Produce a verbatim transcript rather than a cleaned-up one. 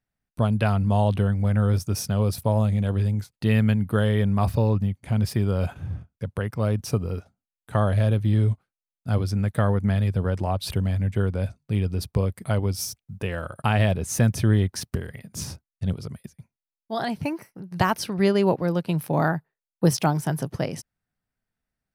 rundown mall during winter as the snow is falling and everything's dim and gray and muffled, and you kind of see the, the brake lights of the car ahead of you. I was in the car with Manny, the Red Lobster manager, the lead of this book. I was there. I had a sensory experience, and it was amazing. Well, I think that's really what we're looking for with Strong Sense of Place.